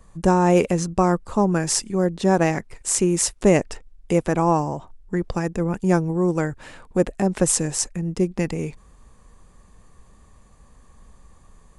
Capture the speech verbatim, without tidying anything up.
"Die as Bar Comus, your Judak, sees fit, if at all," replied the young ruler with emphasis and dignity.